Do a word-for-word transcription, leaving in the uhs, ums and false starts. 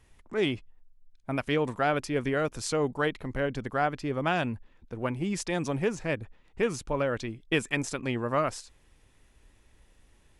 Me. And the field of gravity of the Earth is so great compared to the gravity of a man, that when he stands on his head, his polarity is instantly reversed.